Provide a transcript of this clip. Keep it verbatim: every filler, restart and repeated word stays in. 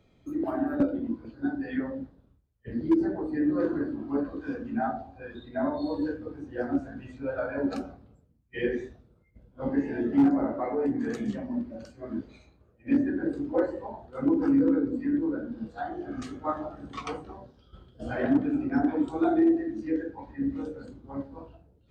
último año de la administración anterior, el quince por ciento del presupuesto se destinaba, se destinaba a un concepto que se llama servicio de la deuda, que es lo que se destina para pago de intereses y amortizaciones. En este presupuesto lo hemos venido reduciendo durante los años. En este cuarto presupuesto estaríamos destinando solamente el siete por ciento del presupuesto